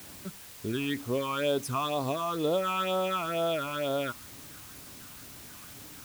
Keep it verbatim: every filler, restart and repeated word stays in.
לקרוא את ההלל.